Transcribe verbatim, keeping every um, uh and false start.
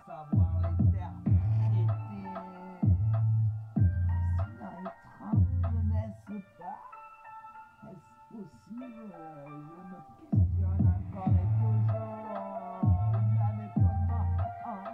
savoir l'interpréter. Si un étrange ne naisse pas, est-ce possible? Je me questionne encore et toujours.